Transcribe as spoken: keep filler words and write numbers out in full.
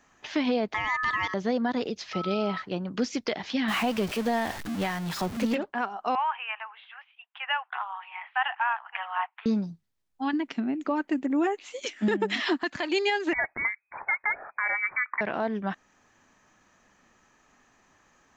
فهي زي مرقة فراخ، يعني بُصّي بتبقى فيها حاجة كده يعني خطيرة. بتبقى آه، هي لو juicy كده آه، يا فارقة جوعتيني. وأنا كمان جُعت دلوقتي إمم. هتخلّيني أنزل. المح